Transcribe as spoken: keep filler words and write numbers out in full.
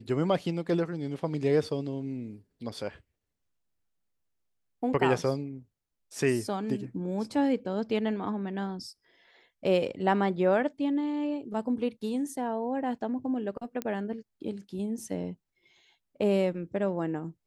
Yo me imagino que las reuniones familiares son un, no sé, Un porque ya caos. son, sí, Son di- muchos y todos tienen más o menos, eh, la mayor tiene, va a cumplir quince ahora, estamos como locos preparando el, el quince. Em, pero bueno.